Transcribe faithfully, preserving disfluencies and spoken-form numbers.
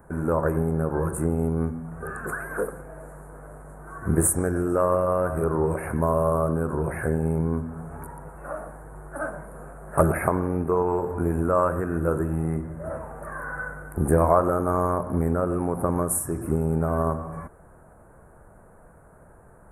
اللعين الرجيم بسم الله الرحمن الرحيم الحمد لله الذي جعلنا من المتمسكين